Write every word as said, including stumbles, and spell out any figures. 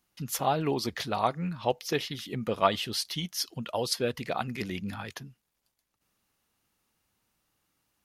Zahllose Klagen, hauptsächlich im Bereich Justiz und auswärtige Angelegenheiten.